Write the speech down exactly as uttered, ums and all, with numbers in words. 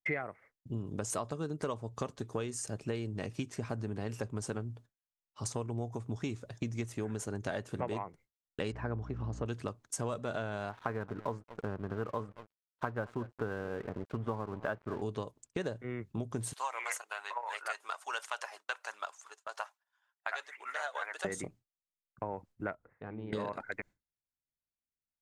مش يعرف. مم. بس اعتقد انت لو فكرت كويس هتلاقي ان اكيد في حد من عيلتك مثلا حصل له موقف مخيف. اكيد جيت في يوم مثلا انت قاعد في البيت طبعا. لقيت حاجه مخيفه حصلت لك، سواء بقى حاجه بالقصد آه، من غير قصد، حاجه صوت آه، يعني صوت ظهر وانت قاعد في الاوضه كده، مم. ممكن ستاره مثلا اللي اه لا كانت مقفوله اتفتحت، باب كان مقفول اتفتح. الحاجات دي كلها اوقات حاجة زي بتحصل دي. اه لا في يعني. اه حاجات